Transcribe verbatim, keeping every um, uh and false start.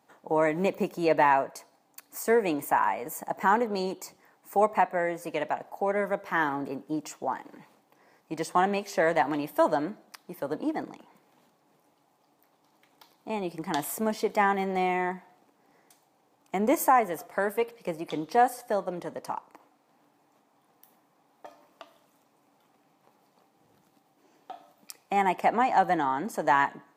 or nitpicky about serving size. A pound of meat, four peppers, you get about a quarter of a pound in each one. You just want to make sure that when you fill them, you fill them evenly. And you can kind of smush it down in there. And this size is perfect because you can just fill them to the top. And I kept my oven on so that